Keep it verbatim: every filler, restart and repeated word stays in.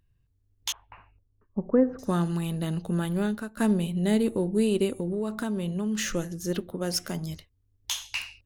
Okwezi kwa mwenda nikumanywa nka Kame nari obwire obu Wakame n'omushwa zirikuba zikanyire.